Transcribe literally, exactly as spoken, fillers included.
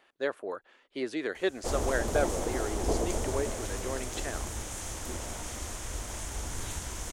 Therefore, he is either hidden somewhere in Beverly or he has sneaked away to an adjoining town.